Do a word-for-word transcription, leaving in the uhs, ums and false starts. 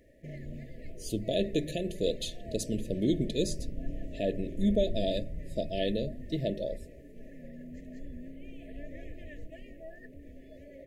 Sobald bekannt wird, dass man vermögend ist, halten überall Vereine die Hand auf.